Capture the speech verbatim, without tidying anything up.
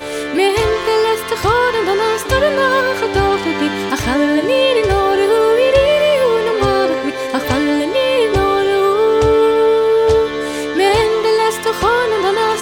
Nehmt de letzte Choden, dann hast du danach gedacht, dass ich ach alle nie in Orde, hu, i riri, hu, na modig wie, ach alle nie in Orde, hu. Nehmt de letzte Choden, dann hast